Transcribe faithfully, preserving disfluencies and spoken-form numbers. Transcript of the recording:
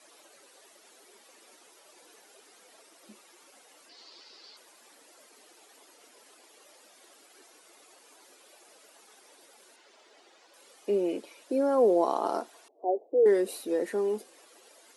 嗯，因为我还是学生，